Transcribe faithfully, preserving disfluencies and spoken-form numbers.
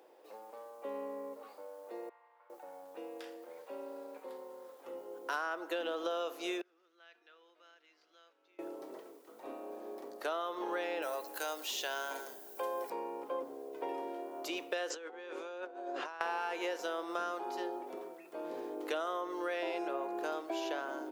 I'm gonna love you like nobody's loved you. Come rain or come shine. Deep as a river, high as a mountain. Come rain or come shine.